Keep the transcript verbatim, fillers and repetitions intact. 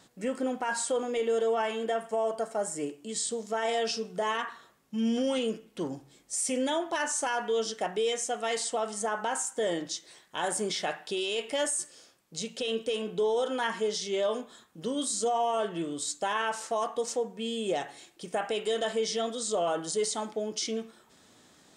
Viu que não passou, não melhorou ainda, volta a fazer. Isso vai ajudar muito. Se não passar a dor de cabeça, vai suavizar bastante as enxaquecas de quem tem dor na região dos olhos, tá? A fotofobia, que tá pegando a região dos olhos. Esse é um pontinho